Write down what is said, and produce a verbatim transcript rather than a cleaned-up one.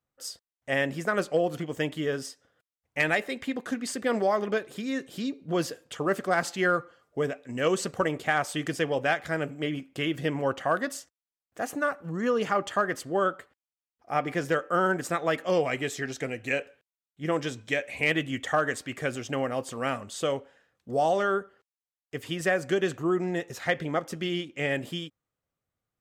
and he's not as old as people think he is. And I think people could be sleeping on Waller a little bit. He he was terrific last year with no supporting cast, so you could say, well, that kind of maybe gave him more targets. That's not really how targets work, uh, because they're earned. It's not like, oh, I guess you're just going to get, you don't just get handed you targets because there's no one else around. So Waller, if he's as good as Gruden is hyping him up to be, and he